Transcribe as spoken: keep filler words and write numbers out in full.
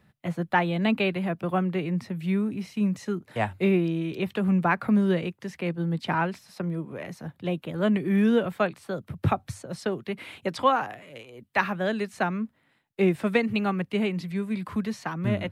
altså Diana gav det her berømte interview i sin tid, ja. øh, efter hun var kommet ud af ægteskabet med Charles, som jo altså lagde gaderne øde, og folk sad på pubs og så det. Jeg tror, der har været lidt samme øh, forventning om, at det her interview ville kunne det samme, mm. at